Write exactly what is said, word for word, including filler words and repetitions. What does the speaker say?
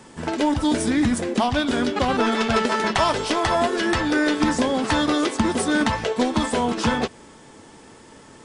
Mortozis, amelem talelem Ahçalar ille vizon zırız gitsin Konu zolçem